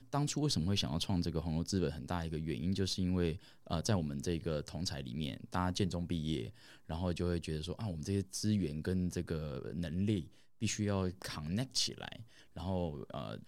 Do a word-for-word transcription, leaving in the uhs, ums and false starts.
当初为什么会想要创这个红楼资本，很大一个原因就是因为呃，在我们这个同侪里面，大家建中毕业，然后就会觉得说啊，我们这些资源跟这个能力必须要 connect 起来，然后呃